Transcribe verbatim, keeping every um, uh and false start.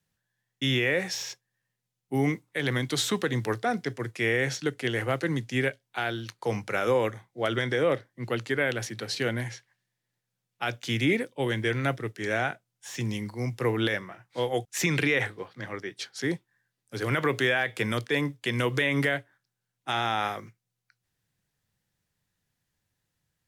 Y es un elemento súper importante porque es lo que les va a permitir al comprador o al vendedor, en cualquiera de las situaciones, adquirir o vender una propiedad sin ningún problema o, o sin riesgos, mejor dicho, ¿sí? O sea, una propiedad que no, ten, que no venga a